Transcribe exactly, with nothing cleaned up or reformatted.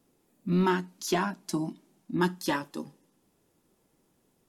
macchiato, macchiato.